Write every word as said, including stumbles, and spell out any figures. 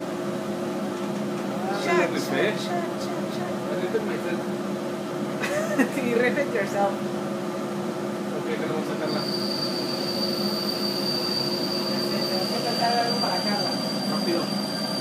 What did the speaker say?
Check, check, check, check. I repeat myself. You repeat yourself. Okay, que no vamos a sacarla. Rápido.